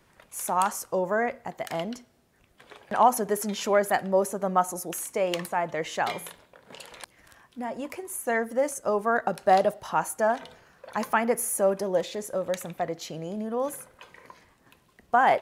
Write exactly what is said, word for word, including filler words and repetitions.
sauce over it at the end. And also this ensures that most of the mussels will stay inside their shells. Now you can serve this over a bed of pasta. I find it so delicious over some fettuccine noodles. But